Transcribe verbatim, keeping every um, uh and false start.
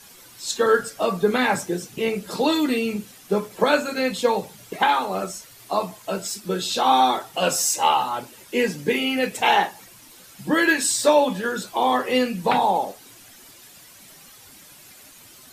skirts of Damascus, including the presidential palace of Bashar Assad, is being attacked. British soldiers are involved.